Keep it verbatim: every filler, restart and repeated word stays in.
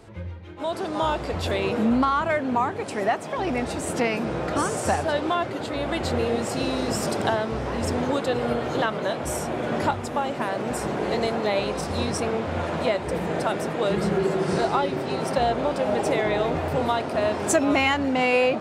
Modern marquetry. Modern marquetry. That's really an interesting concept. So marquetry originally was used um, using wooden laminates, cut by hand and inlaid using yeah different types of wood. But I've used a modern material for mica. It's a man-made